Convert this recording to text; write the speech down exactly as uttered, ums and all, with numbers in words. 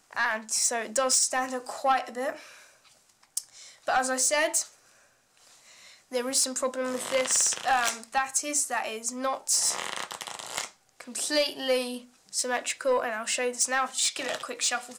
and so it does stand out quite a bit. But as I said, there is some problem with this. Um, that is, that is not completely symmetrical, and I'll show you this now. I'll just give it a quick shuffle.